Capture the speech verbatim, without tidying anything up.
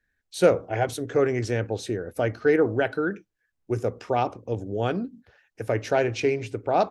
So I have some coding examples here. If I create a record with a prop of one, if I try to change the prop,